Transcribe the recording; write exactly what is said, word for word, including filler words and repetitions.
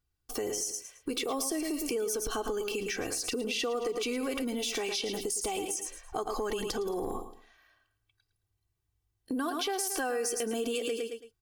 Office, which also fulfills a public interest to ensure the due administration of estates according to law. Not just those immediately